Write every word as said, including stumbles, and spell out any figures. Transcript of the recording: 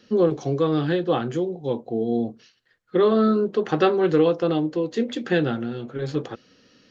건 건강에도 안 좋은 것 같고, 그런 또 바닷물 들어갔다 나면 또 찜찜해 나는. 그래서